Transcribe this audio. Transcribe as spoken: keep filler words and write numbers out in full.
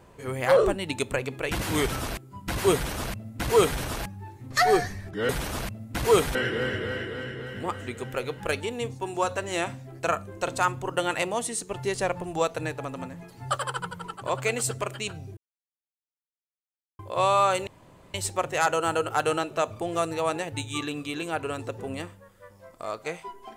Weh, apa nih digeprek-geprek? Wih, wih, wih, wih, wih. Mak digeprek-geprek gini pembuatannya ya. Ter tercampur dengan emosi seperti cara pembuatannya teman-teman ya. Oke, ini seperti Oh, ini ini seperti adonan adonan, adonan tepung kawan-kawan ya, digiling-giling adonan tepungnya. Oke.